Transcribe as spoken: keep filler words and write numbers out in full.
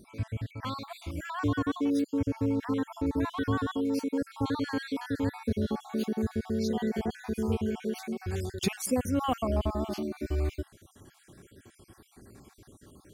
Just as long